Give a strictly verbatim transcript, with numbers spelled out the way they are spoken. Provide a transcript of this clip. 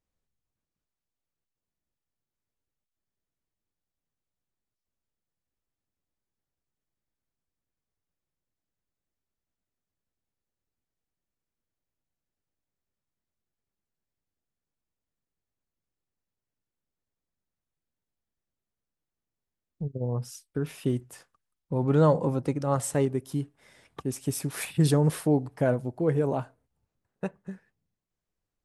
Nossa, perfeito. Ô, Brunão, eu vou ter que dar uma saída aqui, que eu esqueci o feijão no fogo, cara. Vou correr lá.